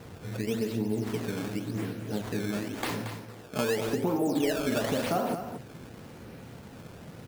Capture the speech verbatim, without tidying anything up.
C'est d'imaginer cette ligne d'un thème magique. Alors, c'est Paul Mauvière qui va faire ça.